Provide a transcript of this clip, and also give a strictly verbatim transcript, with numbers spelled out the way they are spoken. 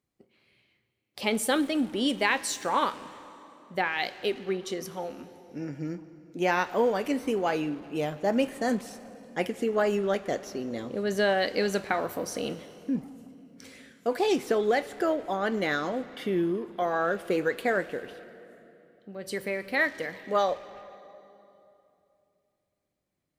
Can something be that strong that it reaches home? Mm-hmm. Yeah. Oh, I can see why you, yeah, that makes sense. I can see why you like that scene now. It was a, it was a powerful scene. Hmm. Okay, so let's go on now to our favorite characters. What's your favorite character? Well,